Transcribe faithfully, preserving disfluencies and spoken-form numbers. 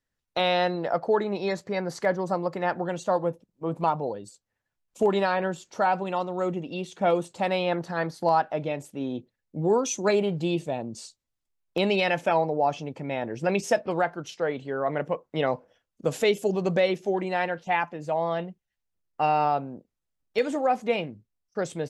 And according to E S P N, the schedules I'm looking at, we're going to start with, with my boys. forty-niners traveling on the road to the East Coast, ten a.m. time slot against the worst-rated defense in the N F L and the Washington Commanders. Let me set the record straight here. I'm going to put, you know, the faithful to the Bay forty-niner cap is on. Um, it was a rough game Christmas